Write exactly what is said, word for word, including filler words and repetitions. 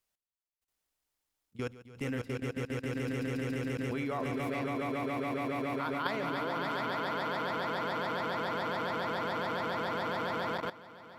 Your dinner. We are. I am.